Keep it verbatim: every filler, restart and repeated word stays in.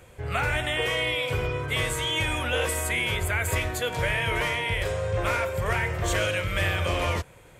My name is Ulysses. I seek to bury my fractured memory.